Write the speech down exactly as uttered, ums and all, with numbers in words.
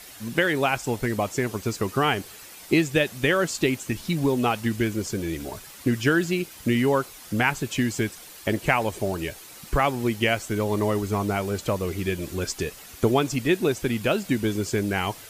very last little thing about San Francisco crime is that there are states that he will not do business in anymore. New Jersey, New York, Massachusetts, and California. Probably guessed that Illinois was on that list, although he didn't list it. The ones he did list that he does do business in now